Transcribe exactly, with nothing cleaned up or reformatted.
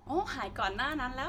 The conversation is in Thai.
โอ้หายก่อนหน้านั้นแล้ว